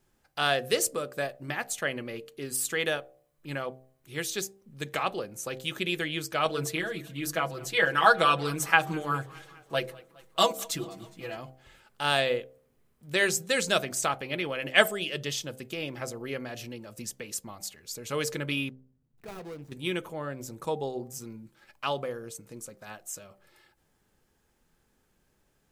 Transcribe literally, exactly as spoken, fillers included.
Uh, this book that Matt's trying to make is straight up, you know, here's just the goblins. Like, you could either use goblins here or you could use goblins here. And our goblins have more, like, oomph to them, you know. Uh, there's there's nothing stopping anyone. And every edition of the game has a reimagining of these base monsters. There's always going to be goblins and unicorns and kobolds and owlbears and things like that. So